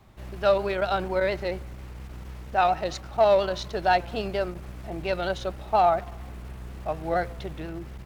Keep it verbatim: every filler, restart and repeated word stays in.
Though we are unworthy, thou hast called us to thy kingdom and given us a part of work to do.